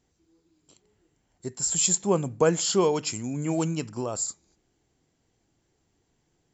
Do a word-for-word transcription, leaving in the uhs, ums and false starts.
это существо оно большое очень у него нет глаз